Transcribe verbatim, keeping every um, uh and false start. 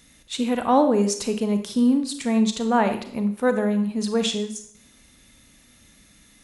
She had always taken a keen, strange delight in furthering his wishes.